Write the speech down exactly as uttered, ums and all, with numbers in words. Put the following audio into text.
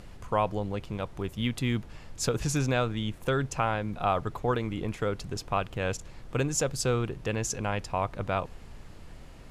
problem linking up with YouTube. So this is now the third time uh, recording the intro to this podcast. But in this episode, Dennis and I talk about